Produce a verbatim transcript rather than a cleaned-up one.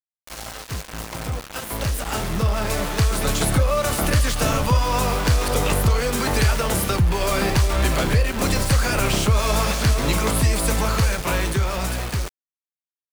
Значит, скоро встретишь того, кто достоин быть рядом с тобой. И поверь, будет все хорошо. Не грусти, все плохое пройдет.